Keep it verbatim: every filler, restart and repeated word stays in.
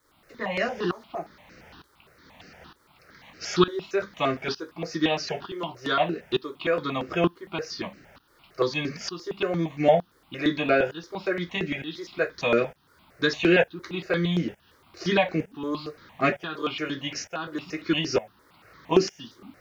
supérieure de l'enfant. Soyez certains que cette considération primordiale est au cœur de nos préoccupations. Dans une société en mouvement, il est de la responsabilité du législateur d'assurer à toutes les familles qui la composent un cadre juridique stable et sécurisant. Aussi,